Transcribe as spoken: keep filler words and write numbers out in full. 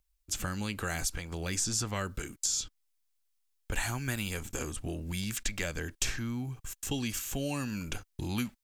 firmly grasping the laces of our boots. But how many of those will weave together two fully formed loops